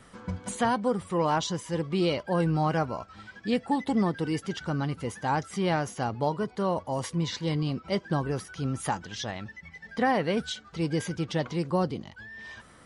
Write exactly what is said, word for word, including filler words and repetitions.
Sabor Frulaša Srbije Oj Moravo je kulturno-turistička manifestacija sa bogato osmišljenim etnografskim sadržajem. Traje već trideset četiri godine.